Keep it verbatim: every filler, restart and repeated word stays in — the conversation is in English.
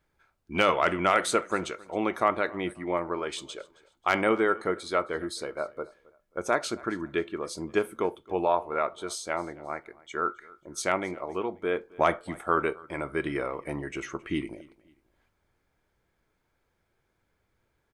No, I do not accept friendship. Only contact me if you want a relationship. I know there are coaches out there who say that, but that's actually pretty ridiculous and difficult to pull off without just sounding like a jerk and sounding a little bit like you've heard it in a video and you're just repeating it.